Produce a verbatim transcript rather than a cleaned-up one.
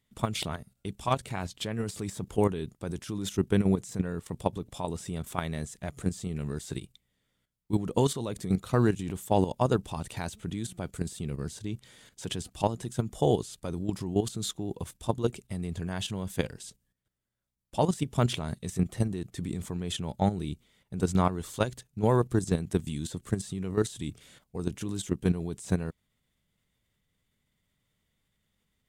Punchline, a podcast generously supported by the Julius Rabinowitz Center for Public Policy and Finance at Princeton University. We would also like to encourage you to follow other podcasts produced by Princeton University, such as Politics and Polls by the Woodrow Wilson School of Public and International Affairs. Policy Punchline is intended to be informational only and does not reflect nor represent the views of Princeton University or the Julius Rabinowitz Center.